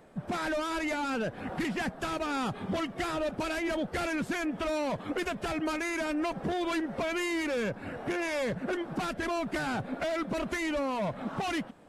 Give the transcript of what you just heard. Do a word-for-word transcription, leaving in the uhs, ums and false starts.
Palo Arias, que ya estaba volcado para ir a buscar el centro y de tal manera no pudo impedir que empate Boca el partido. Por